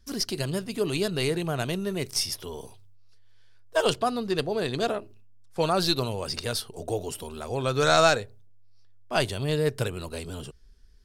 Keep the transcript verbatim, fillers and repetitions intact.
βρίσκει καμιά δικαιολογία τα έρημα να μένουν έτσι στο... Τέλος πάντων την επόμενη ημέρα φωνάζει τον ο βασιλιάς, ο κόκκος των λαγών, λέει του ρε αδάρε. Πάει και με έτρεπε ο καημένος.